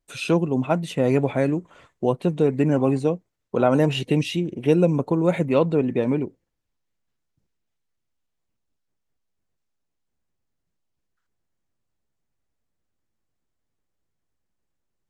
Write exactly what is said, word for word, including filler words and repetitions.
في الشغل ومحدش هيعجبه حاله، وهتفضل الدنيا بايظة، والعملية مش هتمشي غير لما كل واحد يقدر اللي بيعمله.